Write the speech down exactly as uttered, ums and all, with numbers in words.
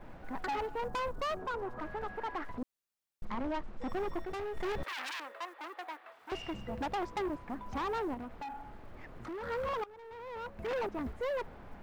とあかり先輩ステーションにしたその姿。あれや、そこの黒板に座ったもしかしてまた押したんですか？しゃあないやろ。この反応はやめられないよ。スーヤちゃん、スーヤ。